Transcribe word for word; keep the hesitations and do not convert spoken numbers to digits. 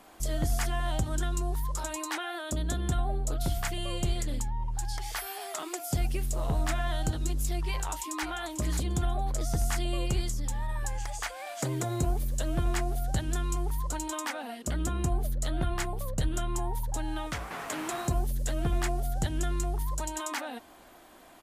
To the side when I move, call you mine, and I know what you're feeling. I'ma take you for a ride, let me take it off your mind, cause you know it's a season. And I move, and I move, and I move when I ride. And I move, and I move, and I move when I ride. And I move, and I move, and I move when I ride.